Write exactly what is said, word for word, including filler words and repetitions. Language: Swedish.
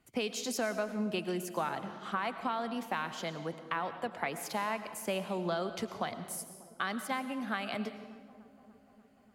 Paige DeSorbo from Giggly Squad. High quality fashion without the price tag. Say hello to Quince. I'm snagging high-end...